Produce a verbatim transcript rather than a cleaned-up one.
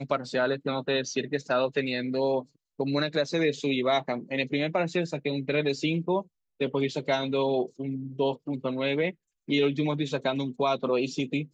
parciales, tengo que decir que he estado teniendo como una clase de sub y baja. En el primer parcial saqué un tres de cinco, después estoy sacando un dos punto nueve y el último estoy sacando un cuatro. Y si,